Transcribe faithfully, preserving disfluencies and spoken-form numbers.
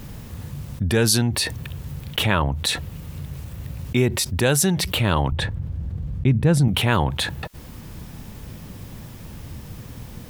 Doesn't count. It doesn't count. It doesn't count.